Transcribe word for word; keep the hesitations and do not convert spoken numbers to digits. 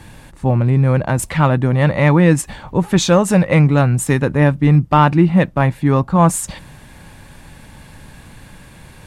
Formerly known as Caledonian Airways, officials in England say that they have been badly hit by fuel costs.